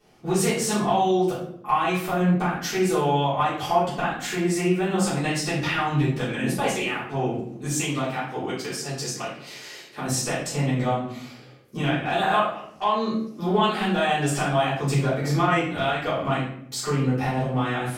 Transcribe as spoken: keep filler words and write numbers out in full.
Was it some old iPhone batteries or iPod batteries even, or something? They just impounded them, and it's basically Apple. It seemed like Apple would just had just like kind of stepped in and gone, you know. And uh, on the one hand, I understand why Apple did that, because my uh, I got my screen repaired on my iPhone